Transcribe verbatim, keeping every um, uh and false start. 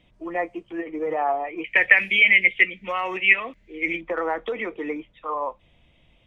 una actitud deliberada. Y está también en ese mismo audio el interrogatorio que le hizo